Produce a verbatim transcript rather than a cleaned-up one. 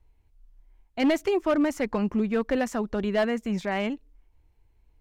En este informe se concluyó que las autoridades de Israel